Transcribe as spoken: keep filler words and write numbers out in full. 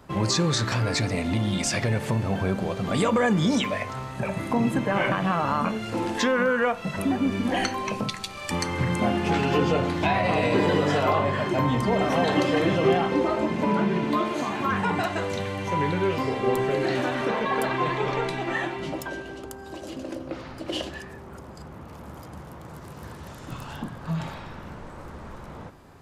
我就是看了这点利益才跟着风腾回国的嘛，要不然你以为？工资不要卡他了啊！吃吃吃！吃吃吃吃！哎，这个菜啊，看你做的啊，我手艺怎么样？证明了这个火锅生意。